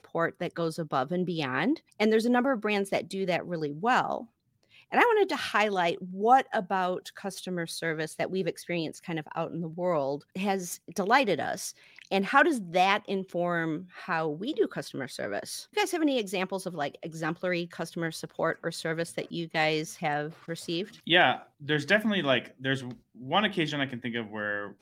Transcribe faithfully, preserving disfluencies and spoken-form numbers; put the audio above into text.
support that goes above and beyond. And there's a number of brands that do that really well. And I wanted to highlight what about customer service that we've experienced kind of out in the world has delighted us. And how does that inform how we do customer service? You guys have any examples of like exemplary customer support or service that you guys have received? Yeah, there's definitely like, there's one occasion I can think of where